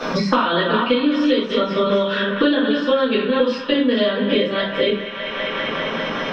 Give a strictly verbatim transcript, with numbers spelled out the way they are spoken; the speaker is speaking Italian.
spade, perché io stessa sono quella persona che può spendere anche